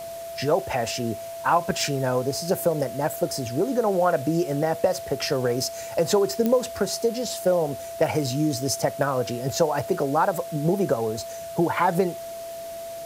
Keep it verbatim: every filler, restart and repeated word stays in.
Joe Pesci, Al Pacino. This is a film that Netflix is really going to want to be in that Best Picture race. And so it's the most prestigious film that has used this technology. And so I think a lot of moviegoers who haven't